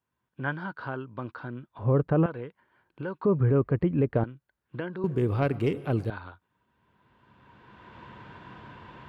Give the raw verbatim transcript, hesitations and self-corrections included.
ᱱᱟᱱᱦᱟ ᱠᱷᱟᱞ ᱵᱟᱝᱠᱷᱟᱱ ᱦᱚᱲ ᱛᱟᱞᱟᱨᱮ ᱞᱟᱹᱣᱠᱟᱹ ᱵᱷᱤᱲᱟᱹᱣ ᱠᱟᱹᱴᱤᱡ ᱞᱮᱠᱟᱱ ᱰᱟᱸᱰᱩ ᱵᱮᱣᱦᱟᱨ ᱜᱮ ᱟᱞᱜᱟᱼᱟ ᱾